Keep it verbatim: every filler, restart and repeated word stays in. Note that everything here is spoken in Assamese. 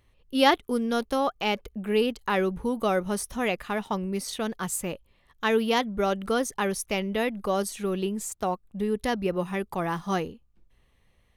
ইয়াত উন্নত এট গ্ৰেড আৰু ভূগৰ্ভস্থ ৰেখাৰ সংমিশ্ৰণ আছে আৰু ইয়াত ব্ৰডগজ আৰু ষ্টেণ্ডাৰ্ড গজ ৰোলিং ষ্টক দুয়োটা ব্যৱহাৰ কৰা হয়।